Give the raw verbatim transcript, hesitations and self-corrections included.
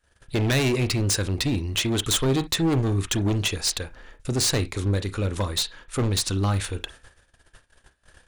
In May eighteen seventeen, she was persuaded to remove to Winchester for the sake of medical advice from Mister Lyford.